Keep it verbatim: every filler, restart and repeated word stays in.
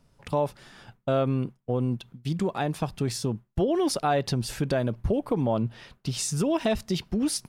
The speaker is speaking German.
drauf. Ähm, und wie du einfach durch so Bonus-Items für deine Pokémon dich so heftig boosten